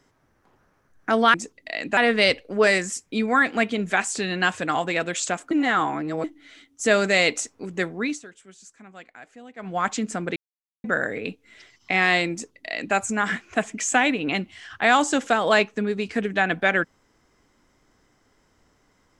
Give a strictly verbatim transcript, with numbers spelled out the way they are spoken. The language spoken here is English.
a lot that of it was you weren't like invested enough in all the other stuff now. So that the research was just kind of like, I feel like I'm watching somebody in the library, and that's not, that's exciting. And I also felt like the movie could have done a better